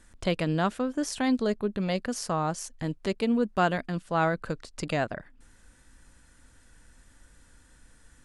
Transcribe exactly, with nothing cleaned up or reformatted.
Take enough of the strained liquid to make a sauce and thicken with butter and flour cooked together.